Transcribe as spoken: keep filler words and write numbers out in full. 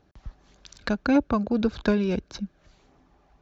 какая погода в тольятти